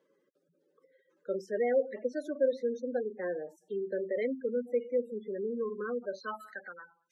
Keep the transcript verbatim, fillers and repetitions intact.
Com sabeu, aquestes operacions són delicades i intentarem que no afecti el funcionament normal de Softcatalà.